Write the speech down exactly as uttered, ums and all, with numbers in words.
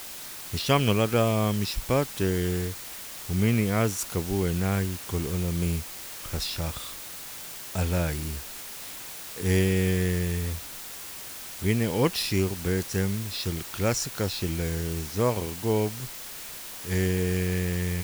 משם נולד המשפט, ומיני אז קבעו עיניי כל עולמי חשך עליי. והנה עוד שיר בעצם של קלאסיקה של זוהר ארגוב,